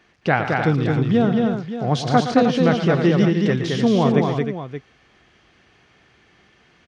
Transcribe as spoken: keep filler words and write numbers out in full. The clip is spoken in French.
Car, tenez-vous bien, en stratège machiavélique qu'elles sont avec